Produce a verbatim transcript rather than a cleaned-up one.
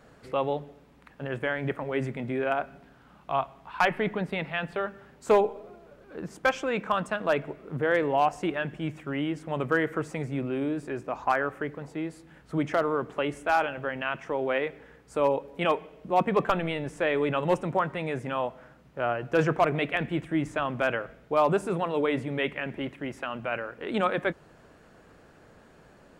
level, and there's varying different ways you can do that. Uh, high frequency enhancer. So especially content like very lossy M P threes, one of the very first things you lose is the higher frequencies. So we try to replace that in a very natural way. So, you know, a lot of people come to me and say, well, you know, the most important thing is, you know, uh, does your product make M P three sound better? Well, this is one of the ways you make M P three sound better. You know, if it